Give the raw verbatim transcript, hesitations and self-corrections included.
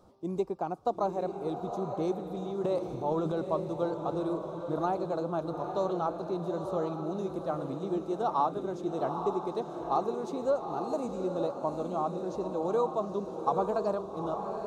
ഇന്ത്യക്ക് കനത്ത പ്രഹരം ഏൽപ്പിച്ചു ഡേവിഡ് വില്ലിയുടെ ബൗളുകൾ, പന്തുകൾ അതൊരു നിർണായക ഘടകമായിരുന്നു. പത്ത് ഓവറിൽ നാൽപ്പത്തിയഞ്ച് റൺസ് വഴങ്ങി മൂന്ന് വിക്കറ്റാണ് വില്ലി വീഴ്ത്തിയത്. ആദിൽ റഷീദ് രണ്ട് വിക്കറ്റ്. ആദിൽ റഷീദ് നല്ല രീതിയിൽ ഇന്നലെ പന്തെറിഞ്ഞു. ആദിൽ റഷീദിൻ്റെ ഓരോ പന്തും അപകടകരം എന്ന്